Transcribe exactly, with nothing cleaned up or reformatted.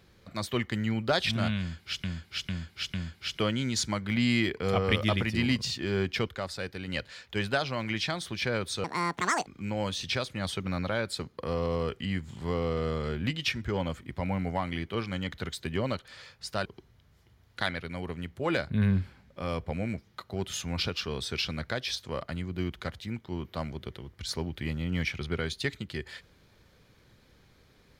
настолько неудачно, mm. что, mm. Что, что, что они не смогли э, определить, определить э, четко офсайд или нет. То есть даже у англичан случаются э, провалы, но сейчас мне особенно нравится э, и в э, Лиге чемпионов, и, по-моему, в Англии тоже на некоторых стадионах стали камеры на уровне поля, mm. э, по-моему, какого-то сумасшедшего совершенно качества. Они выдают картинку, там вот это вот пресловутое, я не, не очень разбираюсь в технике,